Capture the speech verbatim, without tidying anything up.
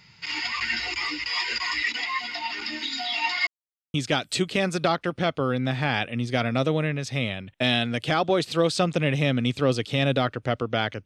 He's got two cans of Doctor Pepper in the hat, and he's got another one in his hand. And the Cowboys throw something at him, and he throws a can of Doctor Pepper back at